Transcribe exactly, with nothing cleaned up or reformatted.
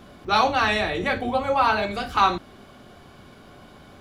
แล้วไงไอ้เหี้ยกูก็ไม่ว่าอะไรมึงสักคำ